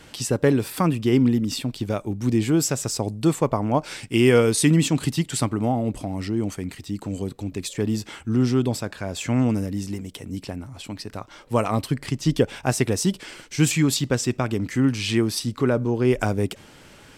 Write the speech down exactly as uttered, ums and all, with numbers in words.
qui s'appelle Fin du Game, l'émission qui va au bout des jeux. Ça, ça sort deux fois par mois et euh, c'est une émission critique tout simplement. On prend un jeu et on fait une critique, on recontextualise le jeu dans sa création, on analyse les mécaniques, la narration, et cetera. Voilà, un truc critique assez classique. Je suis aussi passé par Gamecult, j'ai aussi collaboré avec